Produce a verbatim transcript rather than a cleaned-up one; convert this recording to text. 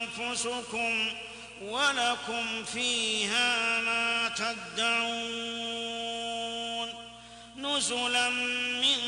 أنفسكم ولكم فيها ما تدعون نزلا من